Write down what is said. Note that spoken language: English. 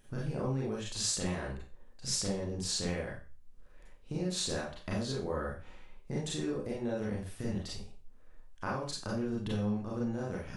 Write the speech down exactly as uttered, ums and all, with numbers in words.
but he only wished to stand, to stand and stare. He had stepped, as it were, into another infinity, out under the dome of another